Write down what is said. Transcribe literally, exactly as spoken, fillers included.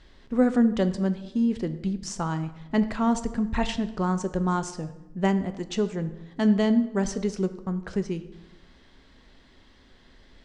The reverend gentleman heaved a deep sigh, and cast a compassionate glance at the master, then at the children, and then rested his look on Clytie.